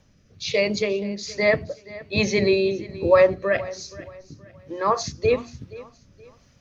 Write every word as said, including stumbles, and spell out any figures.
Changing shape easily when pressed. Not stiff,